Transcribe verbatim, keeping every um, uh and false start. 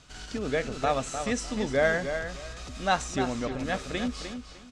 Que lugar que eu tava? Sexto lugar. Nasceu uma minhoca na minha frente.